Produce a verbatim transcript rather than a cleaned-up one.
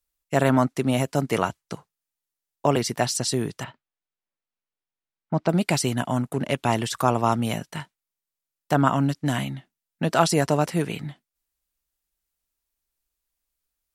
ja remonttimiehet on tilattu. Olisi tässä syytä. Mutta mikä siinä on, kun epäilys kalvaa mieltä? Tämä on nyt näin. Nyt asiat ovat hyvin.